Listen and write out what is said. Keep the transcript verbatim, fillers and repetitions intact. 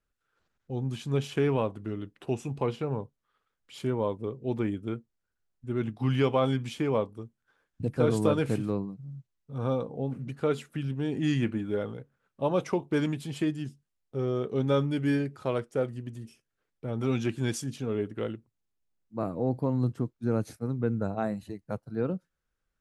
Onun dışında şey vardı böyle Tosun Paşa mı? Bir şey vardı. O da iyiydi. Bir de böyle Gulyabani bir şey vardı. Birkaç Seferoğulları, tane film. Telloğulları. Aha, on, birkaç filmi iyi gibiydi yani. Ama çok benim için şey değil. Ee, önemli bir karakter gibi değil. Benden önceki nesil için öyleydi galiba. Bak, o konuda çok güzel açıkladın. Ben de aynı şekilde hatırlıyorum.